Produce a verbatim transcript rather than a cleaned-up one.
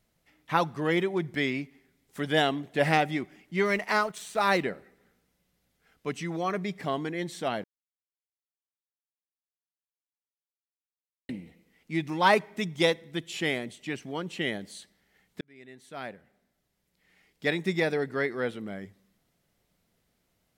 How great it would be for them to have you. You're an outsider, but you want to become an insider. You'd like to get the chance, just one chance, to be an insider. Getting together a great resume